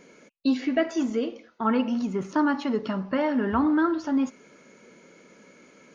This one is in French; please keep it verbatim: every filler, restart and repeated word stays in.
Il fut baptisé en l'église Saint-Matthieu de Quimper le lendemain de sa naissance.